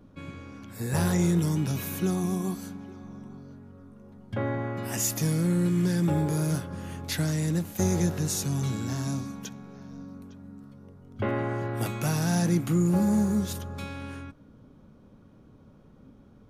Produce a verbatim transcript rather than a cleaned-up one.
Lying on the floor, I still remember trying to figure this all out. My body bruised,